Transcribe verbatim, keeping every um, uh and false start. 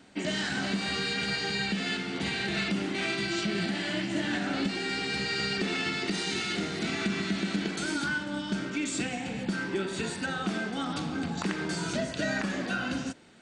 Your sister